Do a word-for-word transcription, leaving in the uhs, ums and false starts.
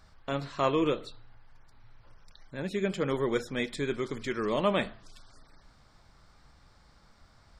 and hallowed it. Then if you can turn over with me to the book of Deuteronomy.